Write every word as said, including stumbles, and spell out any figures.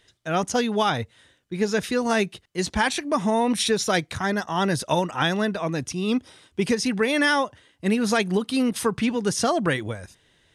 And I'll tell you why. Because I feel like, is Patrick Mahomes just like kind of on his own island on the team? Because he ran out and he was like looking for people to celebrate with.